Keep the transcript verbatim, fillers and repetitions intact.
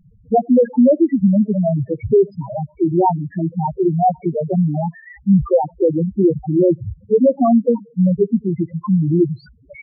wasu wasu su ne da mai da ke tsaya a cikin yayin kan ta irin wasu da jami'a in ko a cikin da ke kula da kan ta ne da ke cikin